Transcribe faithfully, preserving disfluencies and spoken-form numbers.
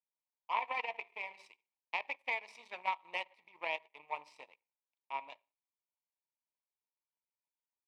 I write epic fantasy. Epic fantasies are not meant to be read in one sitting. Um,